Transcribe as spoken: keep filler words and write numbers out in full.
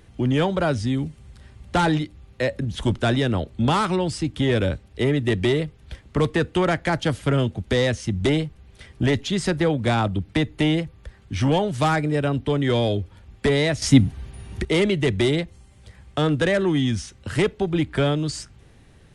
União Brasil, Thalia, é, desculpe, Thalia não, Marlon Siqueira, M D B, Protetora Cátia Franco, P S B, Letícia Delgado, P T, João Wagner Antoniol, P S, M D B, André Luiz, Republicanos,